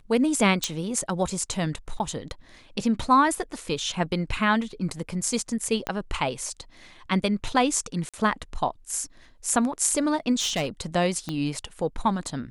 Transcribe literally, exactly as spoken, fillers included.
When these anchovies are what is termed potted, it implies that the fish have been pounded into the consistency of a paste and then placed in flat pots, somewhat similar in shape to those used for pomatum.